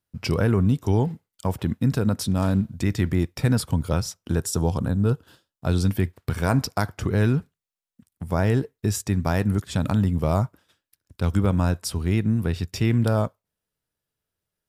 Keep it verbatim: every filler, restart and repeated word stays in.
Joel und Nico auf dem internationalen D T B-Tenniskongress letzte Wochenende. Also sind wir brandaktuell, weil es den beiden wirklich ein Anliegen war, darüber mal zu reden, welche Themen da